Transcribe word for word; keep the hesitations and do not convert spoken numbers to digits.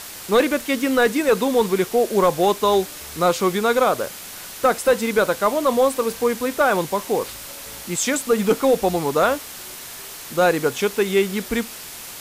Ну а, ребятки, один на один, я думаю, он бы легко уработал нашего Винограда. Так, кстати, ребята, кого на монстров из Poppy Playtime он похож? Если честно, ни до кого, по-моему, да? Да, ребят, что-то я не при...